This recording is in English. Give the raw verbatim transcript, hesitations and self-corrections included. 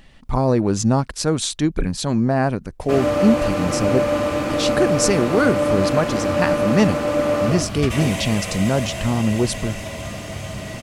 Polly was knocked so stupid and so mad at the cold impudence of it that she couldn't say a word for as much as a half a minute, and this gave me a chance to nudge Tom and whisper,